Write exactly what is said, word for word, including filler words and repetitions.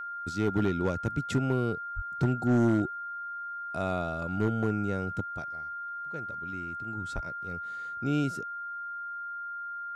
Maksudnya boleh luar, tapi cuma tunggu uh, momen yang tepat lah. Bukan tak boleh, tunggu saat yang ni.